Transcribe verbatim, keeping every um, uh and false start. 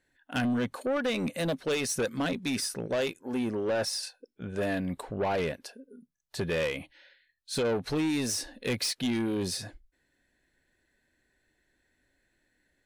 I'm recording in a place that might be slightly less than quiet today, so please excuse